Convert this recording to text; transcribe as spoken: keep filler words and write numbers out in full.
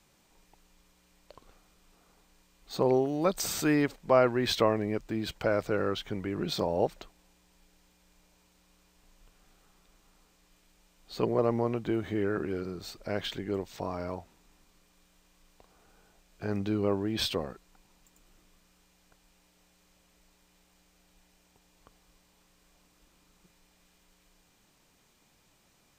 So let's see if by restarting it these path errors can be resolved. So what I'm going to do here is actually go to File and do a restart.